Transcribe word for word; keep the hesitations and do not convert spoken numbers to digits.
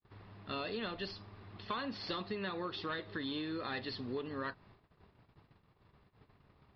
uh, you know, just find something that works right for you. I just wouldn't recommend